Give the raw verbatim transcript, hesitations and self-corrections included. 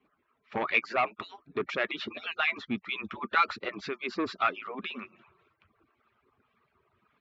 For example, the traditional lines between products and services are eroding.